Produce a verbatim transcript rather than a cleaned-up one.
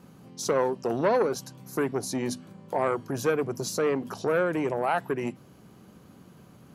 So the lowest frequencies are presented with the same clarity and alacrity